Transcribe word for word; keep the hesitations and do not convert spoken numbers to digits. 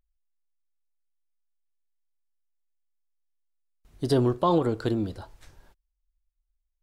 이제 물방울을 그립니다.